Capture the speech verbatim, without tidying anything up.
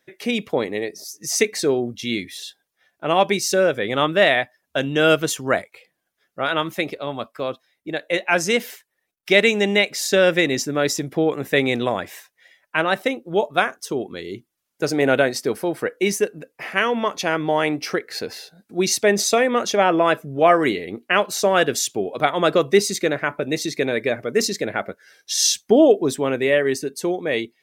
Key point, and it's six all deuce. And I'll be serving, and I'm there, a nervous wreck, right? And I'm thinking, oh my God, you know, as if getting the next serve in is the most important thing in life. And I think what that taught me, doesn't mean I don't still fall for it, is that how much our mind tricks us. We spend so much of our life worrying outside of sport about, oh my God, this is going to happen, this is going to happen, this is going to happen. Sport was one of the areas that taught me